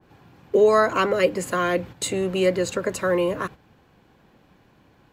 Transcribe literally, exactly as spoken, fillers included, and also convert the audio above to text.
or I might decide to be a district attorney.